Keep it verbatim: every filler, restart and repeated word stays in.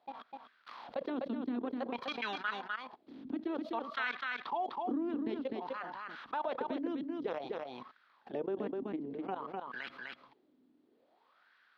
พระเจ้าสนใจว่าท่านมีที่อยู่ใหม่ไหมพระเจ้าสนใจทุกเรื่องในชีวิตของท่านไม่ว่าจะเป็นเรื่องใหญ่หรือไม่ว่าจะเป็นเรื่องเล็ก